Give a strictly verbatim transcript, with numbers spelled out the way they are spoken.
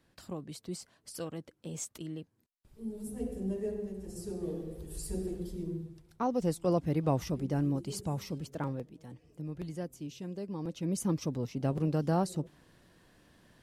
თხრობისთვის სწორედ ეს სტილი. ალბათ ეს ყველაფერი ბავშვობიდან მოდის, ბავშვობის ტრამვებიდან. დემობილიზაციის შემდეგ მამა ჩემი სამშობლოში დაბრუნდა და